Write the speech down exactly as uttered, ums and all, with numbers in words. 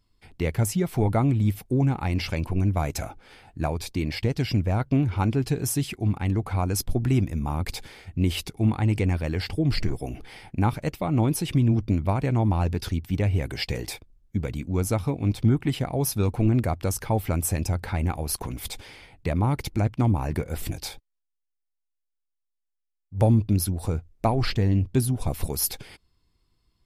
Der Kassiervorgang lief ohne Einschränkungen weiter. Laut den städtischen Werken handelte es sich um ein lokales Problem im Markt, nicht um eine generelle Stromstörung. Nach etwa neunzig Minuten war der Normalbetrieb wiederhergestellt. Über die Ursache und mögliche Auswirkungen gab das Kaufland Center keine Auskunft. Der Markt bleibt normal geöffnet. Bombensuche, Baustellen, Besucherfrust.